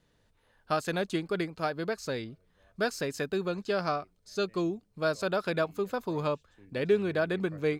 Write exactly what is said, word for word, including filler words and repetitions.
Họ sẽ nói chuyện qua điện thoại với bác sĩ. Bác sĩ sẽ tư vấn cho họ, sơ cứu và sau đó khởi động phương pháp phù hợp để đưa người đó đến bệnh viện